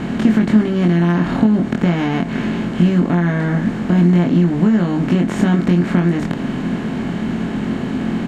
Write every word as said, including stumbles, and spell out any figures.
Thank you for tuning in, and I hope that you are, and that you will get something from this